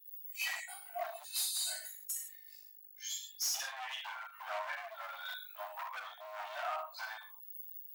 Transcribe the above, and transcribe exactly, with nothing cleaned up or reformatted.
Si la mairie de Plouermel n'envoie pas les bons moyens, vous allez